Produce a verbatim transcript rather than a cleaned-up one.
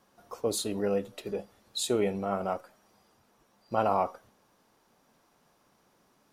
closely related to the Siouan Manahoac.